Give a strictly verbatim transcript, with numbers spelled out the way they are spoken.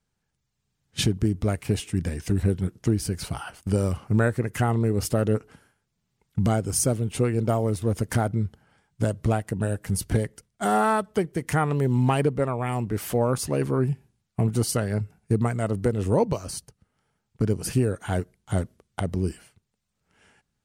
should be Black History Day, three sixty-five. The American economy was started by the seven trillion dollars worth of cotton that Black Americans picked. I think the economy might have been around before slavery. I'm just saying. It might not have been as robust, but it was here, I I, I believe.